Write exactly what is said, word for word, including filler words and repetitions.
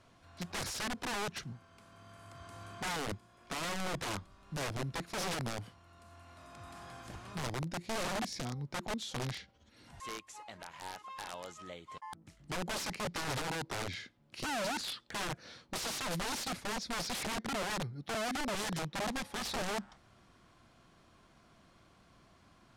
de terceiro para último. Aí, tá ou não tá? Não, vamos ter que fazer de novo. Não, vamos ter que reiniciar, não tem condições. Six and a half hours later. Não consegui ter uma voltagem. Que isso, cara? Você só vai se for se você chegar primeiro. Eu tô nível médio, eu tô nível fácil não.